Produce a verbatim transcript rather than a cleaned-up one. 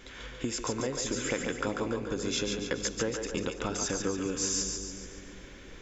His comments reflect the government position expressed in the past several years.